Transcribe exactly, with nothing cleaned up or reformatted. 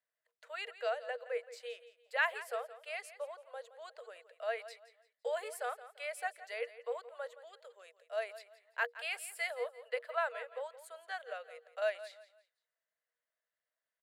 थुड़ि क लगबैत छी जाहिसँ केश बहुत मजबूत होइत अछि। ओहिसँ केशक जड़ि बहुत मजबूत होइत अछि आ केश सेहो देखबामे बहुत सुन्दर लगैत अछि।